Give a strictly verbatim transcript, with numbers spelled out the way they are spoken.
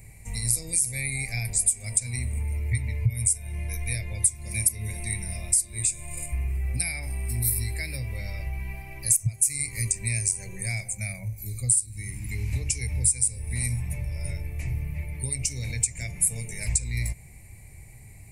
It's always very hard to actually pick the points and uh, they're about to connect when we are doing our isolation. Now, with the kind of uh, expertise engineers that we have now, because they, they will go through a process of being uh, going through electrical before they actually